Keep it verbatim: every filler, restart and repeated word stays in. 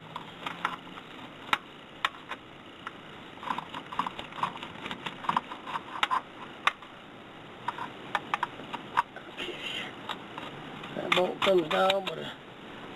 That bolt comes down, but